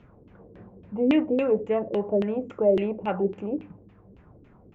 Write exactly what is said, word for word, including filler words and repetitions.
Do you give wisdom openly, squarely, publicly?